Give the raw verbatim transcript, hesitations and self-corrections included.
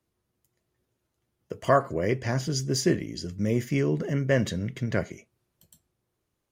The parkway passes the cities of Mayfield and Benton, Kentucky.